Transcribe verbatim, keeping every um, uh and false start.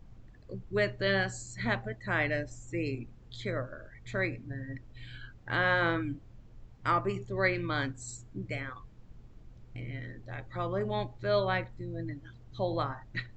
with this hepatitis C cure treatment, um, I'll be three months down, and I probably won't feel like doing a whole lot.